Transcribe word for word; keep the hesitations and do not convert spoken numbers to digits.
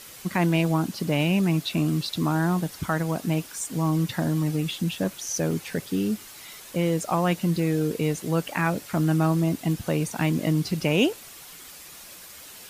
think I may want today may change tomorrow. That's part of what makes long-term relationships so tricky, is all I can do is look out from the moment and place I'm in today